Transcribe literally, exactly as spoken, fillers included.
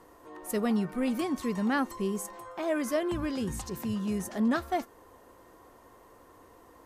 So when you breathe in through the mouthpiece, air is only released if you use enough effort